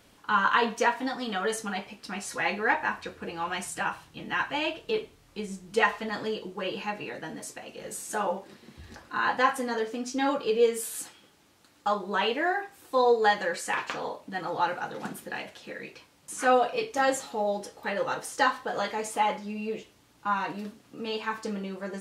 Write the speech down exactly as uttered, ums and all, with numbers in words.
Uh, I definitely noticed when I picked my swagger up after putting all my stuff in that bag, it is definitely way heavier than this bag is. So uh, that's another thing to note. It is a lighter full leather satchel than a lot of other ones that I've carried. So it does hold quite a lot of stuff, but like I said, you use, uh, you may have to maneuver the